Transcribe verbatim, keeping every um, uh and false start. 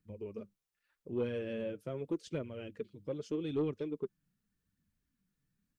الموضوع ده. و... فما كنتش، لا ما كنت بخلص شغلي الاوفر تايم ده كنت